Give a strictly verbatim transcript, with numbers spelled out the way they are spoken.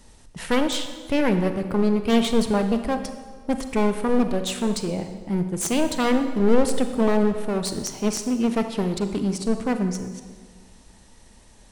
The French, fearing that their communications might be cut, withdrew from the Dutch frontier, and at the same time the Ulster colonial forces hastily evacuated the eastern provinces.